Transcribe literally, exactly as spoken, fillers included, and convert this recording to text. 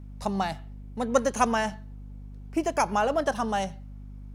ทำไมมันมันจะทำไมพี่จะกลับมาแล้วมันจะทำไม